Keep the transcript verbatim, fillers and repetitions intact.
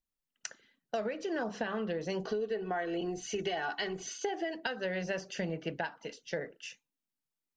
Original founders included Marlene Seidel and seven others as Trinity Baptist Church.